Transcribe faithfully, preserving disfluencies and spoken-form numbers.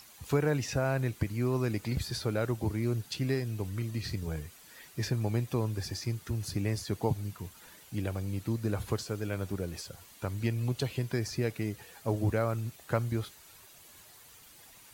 Fue realizada en el periodo del eclipse solar ocurrido en Chile en dos mil diecinueve. Es el momento donde se siente un silencio cósmico y la magnitud de las fuerzas de la naturaleza. También mucha gente decía que auguraban cambios